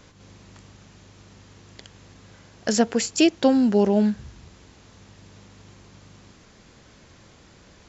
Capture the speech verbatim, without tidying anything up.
запусти тум бурум